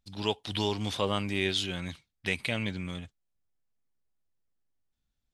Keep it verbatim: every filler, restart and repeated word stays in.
Grok bu doğru mu falan diye yazıyor hani. Denk gelmedim mi öyle?